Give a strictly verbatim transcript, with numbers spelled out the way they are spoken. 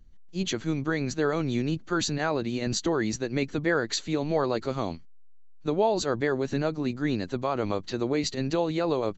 each of whom brings their own unique personality and stories that make the barracks feel more like a home. The walls are bare with an ugly green at the bottom up to the waist and dull yellow up